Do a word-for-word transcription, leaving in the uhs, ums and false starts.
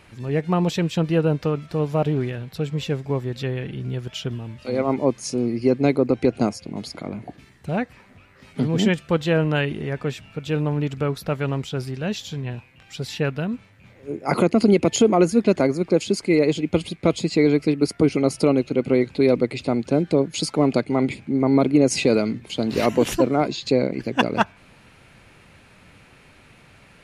No jak mam osiemdziesiąt jeden, to, to wariuję. Coś mi się w głowie dzieje i nie wytrzymam. To ja mam od jednego do piętnastu mam skalę. Tak? Mhm. Musi mieć podzielne, jakoś podzielną liczbę ustawioną przez ileś, czy nie? Przez siedem? Akurat na to nie patrzyłem, ale zwykle tak, zwykle wszystkie, jeżeli patrzycie, jeżeli ktoś by spojrzał na strony, które projektuje albo jakiś tam ten, to wszystko mam tak, mam, mam margines siedem wszędzie, albo czternaście i tak dalej.